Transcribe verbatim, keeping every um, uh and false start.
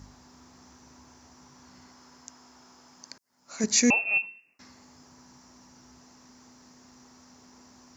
хочу